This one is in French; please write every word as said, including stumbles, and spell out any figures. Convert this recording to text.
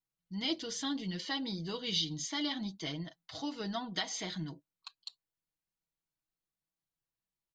Naît au sein d'une famille d'origine salernitaine provenant d'Acerno.